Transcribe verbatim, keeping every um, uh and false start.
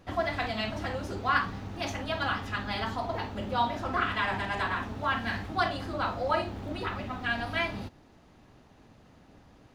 ควรจะทำยังไงเพราะฉันรู้สึกว่าเนี่ยฉันเงียบมาหลายครั้งแล้วแล้วเขาก็แบบเหมือนยอมให้เขาด่าด่าด่าด่าด่าทุกวันน่ะทุกวันนี้คือแบบโอ๊ยกูไม่อยากไปทำงานแล้วแม่